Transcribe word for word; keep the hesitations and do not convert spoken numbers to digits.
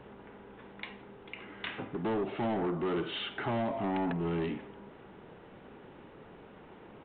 the bolt forward, but it's caught on the